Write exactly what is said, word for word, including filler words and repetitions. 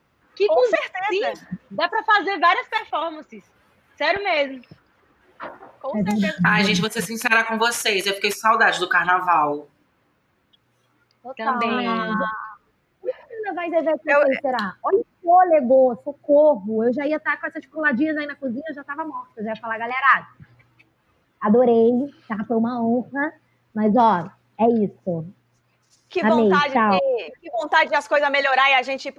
Que com, com certeza. Sim, dá para fazer várias performances. Sério mesmo. Com certeza. Ai, gente, vou ser sincera com vocês. Eu fiquei com saudade do carnaval. Também. Vai eu... será? Olha o fôlego, socorro. Eu já ia estar com essas puladinhas aí na cozinha, eu já estava morta. Eu já ia falar, galera, adorei, tá? Foi uma honra. Mas, ó, é isso. Que Amei, vontade, de, que vontade de as coisas melhorar e a gente ir